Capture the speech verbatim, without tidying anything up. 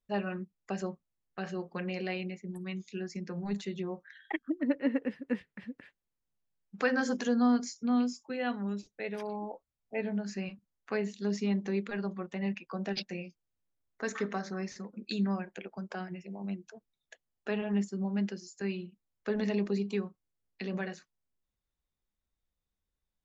Claro, pasó, pasó con él ahí en ese momento, lo siento mucho. Yo, pues nosotros nos, nos cuidamos, pero, pero no sé, pues lo siento y perdón por tener que contarte, pues qué pasó eso y no haberte lo contado en ese momento. Pero en estos momentos estoy, pues me salió positivo el embarazo.